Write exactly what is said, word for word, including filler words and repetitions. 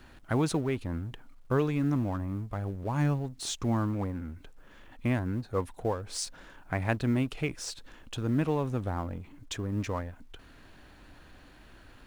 I was awakened early in the morning by a wild storm wind, and, of course, I had to make haste to the middle of the valley to enjoy it.